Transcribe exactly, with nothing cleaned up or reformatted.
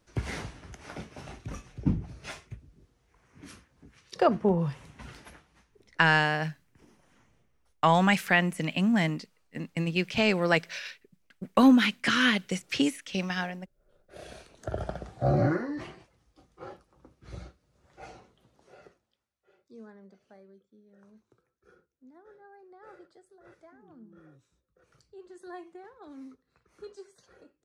Good boy. Uh, all my friends in England, in, in the U K, were like, "Oh my God, this piece came out in the." You want him to play with you? No, no, I know. He just laid down. He just laid down. He just laid